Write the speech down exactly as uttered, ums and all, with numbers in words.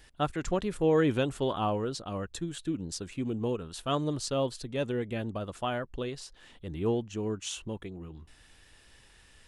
After twenty-four eventful hours, our two students of human motives found themselves together again by the fireplace in the Old George smoking room.